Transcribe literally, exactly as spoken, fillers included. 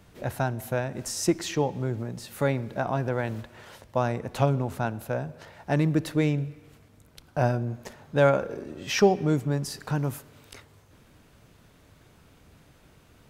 a fanfare. It's six short movements framed at either end by a tonal fanfare, and in between um, there are short movements kind of